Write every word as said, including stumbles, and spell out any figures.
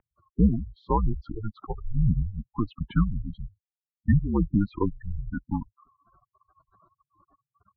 Who science at its continuity with Presbyterianism, even like this argument differ.